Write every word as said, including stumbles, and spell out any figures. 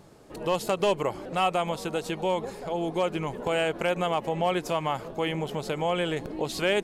Dosta dobro. Nadamo se da će Bog ovu godinu koja je pred nama po molitvama kojim smo se molili osvetiti